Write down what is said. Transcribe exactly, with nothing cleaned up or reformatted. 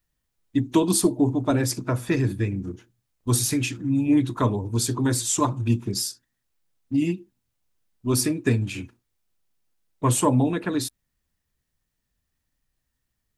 e todo o seu corpo parece que está fervendo. Você sente muito calor, você começa a suar bicas e você entende. Com a sua mão naquela